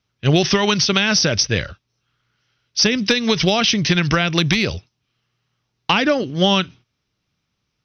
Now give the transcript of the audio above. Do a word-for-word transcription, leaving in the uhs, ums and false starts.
And we'll throw in some assets there. Same thing with Washington and Bradley Beal. I don't want